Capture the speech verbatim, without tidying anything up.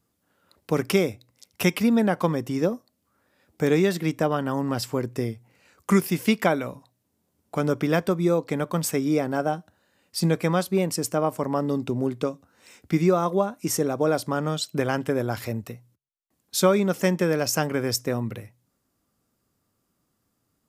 ¿Por qué? ¿Qué crimen ha cometido? Pero ellos gritaban aún más fuerte: ¡Crucifícalo! Cuando Pilato vio que no conseguía nada, sino que más bien se estaba formando un tumulto, pidió agua y se lavó las manos delante de la gente. «Soy inocente de la sangre de este hombre».